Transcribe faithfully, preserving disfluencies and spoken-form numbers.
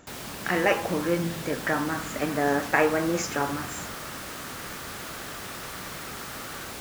I like Korean the dramas and the Taiwanese dramas.